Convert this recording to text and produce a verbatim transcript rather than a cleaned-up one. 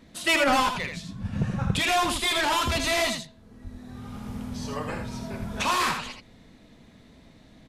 Stephen Hawkins. Do you know who Stephen Hawkins is? Sort of. Ha!